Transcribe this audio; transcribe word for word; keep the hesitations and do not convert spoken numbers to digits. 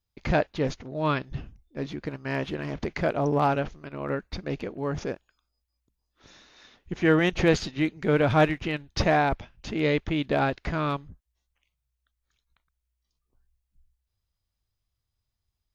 cut just one. As you can imagine, I have to cut a lot of them in order to make it worth it. If you're interested, you can go to hydrogen tap dot com